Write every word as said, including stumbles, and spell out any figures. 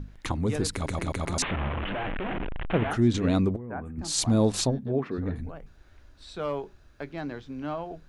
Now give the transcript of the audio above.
come with us, go, go, go, go, go. Have a cruise around the world and smell salt water again. So, again, there's no